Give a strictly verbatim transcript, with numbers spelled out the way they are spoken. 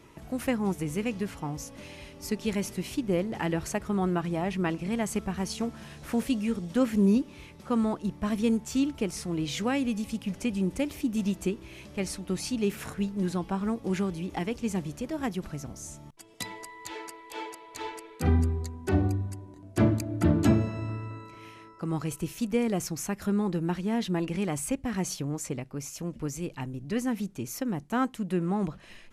la Conférence des évêques de France. Ceux qui restent fidèles à leur sacrement de mariage malgré la séparation font figure d'ovni. Comment y parviennent-ils? Quelles sont les joies et les difficultés d'une telle fidélité? Quels sont aussi les fruits? Nous en parlons aujourd'hui avec les invités de Radio Présence. Comment rester fidèle à son sacrement de mariage malgré la séparation? C'est la question posée à mes deux invités ce matin, tous deux membres